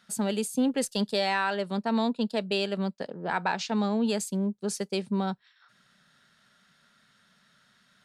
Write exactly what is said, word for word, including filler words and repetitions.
São eles simples, quem quer A levanta a mão, quem quer B levanta, abaixa a mão e assim você teve uma